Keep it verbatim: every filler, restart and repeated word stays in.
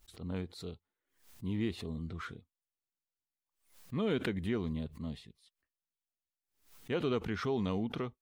становится невесело на душе. Но это к делу не относится. Я туда пришел на утро,